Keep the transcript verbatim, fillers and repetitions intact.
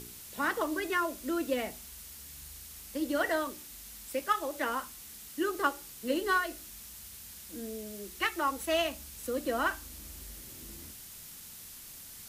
thỏa thuận với nhau đưa về, thì giữa đường sẽ có hỗ trợ lương thực, nghỉ ngơi, các đoàn xe sửa chữa.